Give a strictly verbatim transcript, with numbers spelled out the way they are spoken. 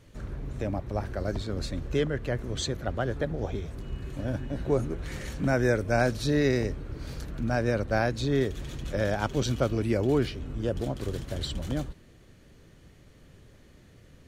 Tem uma placa lá dizendo assim, Temer quer que você trabalhe até morrer. Quando, na verdade, na verdade é, a aposentadoria hoje, e é bom aproveitar esse momento,